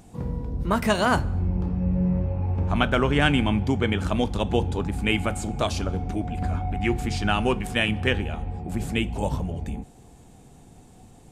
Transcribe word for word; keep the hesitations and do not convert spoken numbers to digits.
מה קרה? המדלוריאנים עמדו במלחמות רבות עוד לפני היווצרותה של הרפובליקה, בדיוק כפי שנעמוד בפני האימפריה ובפני כוח המורדים.